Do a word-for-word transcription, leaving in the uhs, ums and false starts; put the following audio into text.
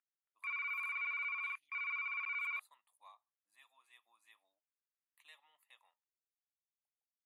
soixante-trois, zéro zéro zéro, Clermont-Ferrand.